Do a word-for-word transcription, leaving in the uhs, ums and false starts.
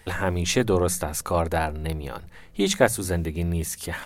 همیشه درست از کار در نمیان. هیچ کس تو زندگی نیست که